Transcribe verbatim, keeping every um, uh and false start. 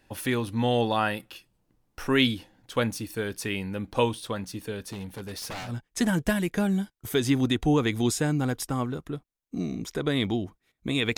feels more like pre twenty thirteen than post twenty thirteen for this side. Tu sais, dans le temps à l'école, là, vous faisiez vos dépôts avec vos scènes dans la petite enveloppe. Là. Mmh, c'était bien beau. Mais avec